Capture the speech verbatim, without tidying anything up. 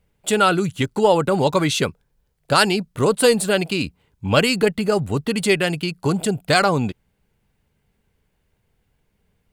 అంచనాలు ఎక్కువ అవటం ఒక విషయం, కానీ ప్రోత్సహించడానికి, మరీ గట్టిగా ఒత్తిడి చేయడానికి కొంచెం తేడా ఉంది.